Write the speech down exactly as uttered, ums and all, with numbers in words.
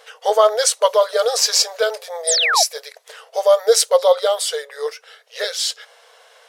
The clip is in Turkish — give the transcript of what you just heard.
Hovannes Badalyan'ın sesinden dinleyelim istedik. Hovannes Badalyan söylüyor. Yes,